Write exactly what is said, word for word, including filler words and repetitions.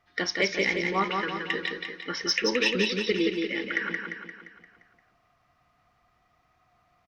dass Bessie einen Mord vermutet, was historisch nicht belegt werden kann.